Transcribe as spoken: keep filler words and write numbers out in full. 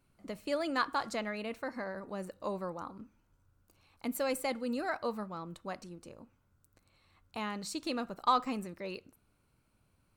The feeling that thought generated for her was overwhelm. And so I said, when you are overwhelmed, what do you do? And she came up with all kinds of great